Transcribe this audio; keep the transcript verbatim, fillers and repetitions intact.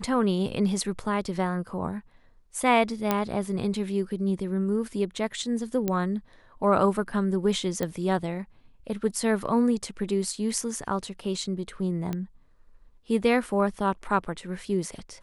Tony, in his reply to Valancourt, said that as an interview could neither remove the objections of the one or overcome the wishes of the other, it would serve only to produce useless altercation between them. He therefore thought proper to refuse it.